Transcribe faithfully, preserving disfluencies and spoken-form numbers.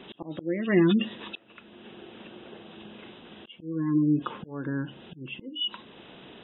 all the way around, two and a quarter inches.